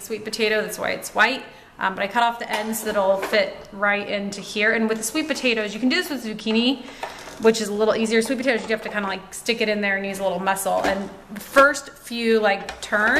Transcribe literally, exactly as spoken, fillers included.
sweet potato, that's why it's white. Um, but I cut off the ends so that it'll fit right into here. And with the sweet potatoes, you can do this with zucchini, which is a little easier. Sweet potatoes, you have to kind of like stick it in there and use a little muscle. And the first few like turns,